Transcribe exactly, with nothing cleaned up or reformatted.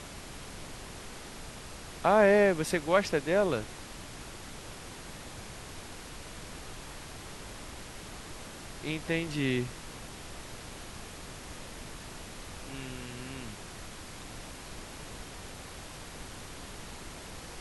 Ah, é? Você gosta dela? Entendi. Hum.